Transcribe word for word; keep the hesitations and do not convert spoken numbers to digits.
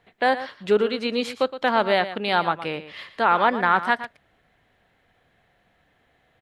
একটা জরুরি জিনিস করতে হবে এখনই আমাকে, তো আমার না থাক